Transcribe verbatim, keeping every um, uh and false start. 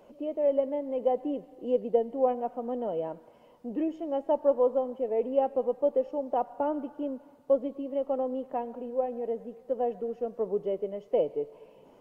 Tjetër element negativ i evidentuar nga F M N-ja. Ndryshe nga sa propozon qeveria, P P P-t e shumta pa ndikim pozitiv në ekonomi kanë krijuar një rrezik të vazhdueshëm për buxhetin e shtetit.